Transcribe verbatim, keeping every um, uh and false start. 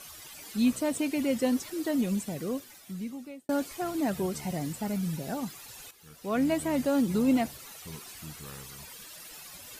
이 차 세계대전 참전 용사로 미국에서 태어나고 자란 사람인데요. 원래 살던 노인 앞